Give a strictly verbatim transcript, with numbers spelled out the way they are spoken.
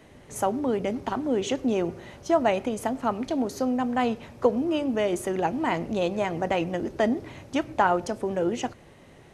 sáu mươi đến tám mươi rất nhiều. Do vậy thì sản phẩm cho mùa xuân năm nay cũng nghiêng về sự lãng mạn, nhẹ nhàng và đầy nữ tính, giúp tạo cho phụ nữ rất